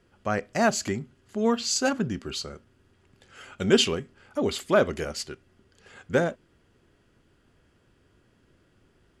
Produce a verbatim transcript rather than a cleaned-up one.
by asking for seventy percent. Initially, I was flabbergasted. That